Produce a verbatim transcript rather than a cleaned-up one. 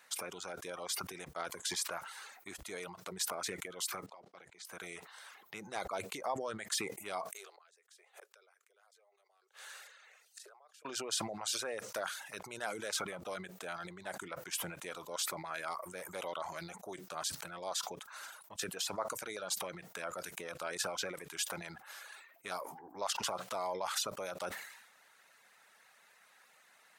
edunsaajatiedoista, tilinpäätöksistä, yhtiöilmoittamista asiakirjoista, kaupparekisteriin, niin nämä kaikki avoimeksi ja ilmaiseksi. Että tällä hetkellähän se ongelma on siinä maksullisuudessa muun muassa se, että, että minä Yleisradion toimittajana, niin minä kyllä pystyn ne tiedot ostamaan ja verorahoin ne kuittaan sitten ne laskut. Mutta sitten jos on vaikka freelance-toimittaja, joka tekee jotain isoa selvitystä, niin ja lasku saattaa olla satoja tai